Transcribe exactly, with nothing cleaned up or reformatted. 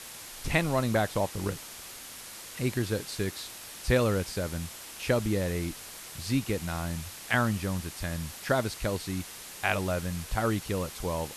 ten running backs off the rip. Akers at six, Taylor at seven, Chubby at eight, Zeke at nine, Aaron Jones at ten, Travis Kelce at eleven, Tyreek Hill at twelve,